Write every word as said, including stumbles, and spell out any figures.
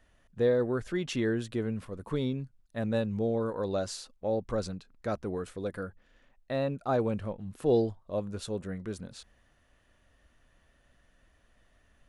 There were three cheers given for the Queen, and then more or less all present got the worse for liquor, and I went home full of the soldiering business.